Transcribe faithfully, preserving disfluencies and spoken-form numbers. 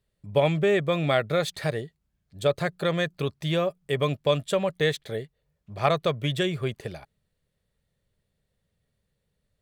ବମ୍ବେ ଏବଂ ମାଡ୍ରାସଠାରେ ଯଥାକ୍ରମେ ତୃତୀୟ ଏବଂ ପଞ୍ଚମ ଟେଷ୍ଟରେ ଭାରତ ବିଜୟୀ ହୋଇଥିଲା ।